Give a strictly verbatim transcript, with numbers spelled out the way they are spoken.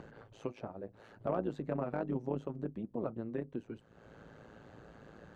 sociale. La radio si chiama Radio Voice of the People, abbiamo detto i suoi